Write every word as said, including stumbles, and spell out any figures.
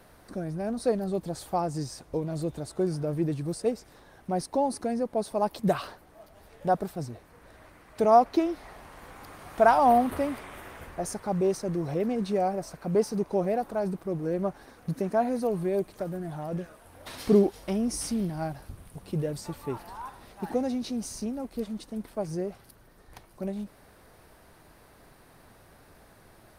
cães, né? Eu não sei nas outras fases ou nas outras coisas da vida de vocês, mas com os cães eu posso falar que dá. Dá pra fazer. Troquem pra ontem essa cabeça do remediar, essa cabeça do correr atrás do problema, do tentar resolver o que tá dando errado, pro ensinar o que deve ser feito. E quando a gente ensina o que a gente tem que fazer, quando a gente